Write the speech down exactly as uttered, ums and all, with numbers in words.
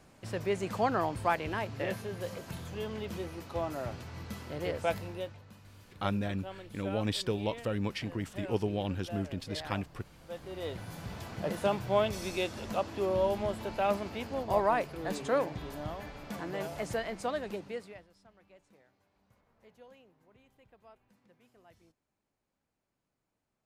It's a busy corner on Friday night there. This is an extremely busy corner. It is. If I can get and then, you know, one is still locked very much in grief. The other one has moved into this kind of... Pre- but it is. At some point, we get up to almost a thousand people. All right, that's true. You know? And then it's, a, it's only going to get busier as the summer gets here. Hey, Jolene, what do you think about the beacon light being...